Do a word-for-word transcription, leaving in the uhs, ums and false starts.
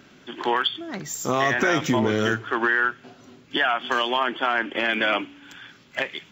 of course. Nice. Oh, and, thank uh, you, man. Your career, yeah, for a long time, and um,